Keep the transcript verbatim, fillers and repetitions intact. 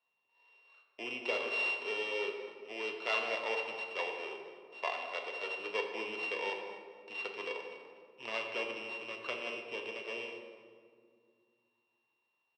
Und da ist äh, wohl keine Ausstiegsklausel verankert. Das heißt, Liverpool müsste auch die Schatulle aufnehmen. Ja, ich glaube, die, man kann ja nicht ja generell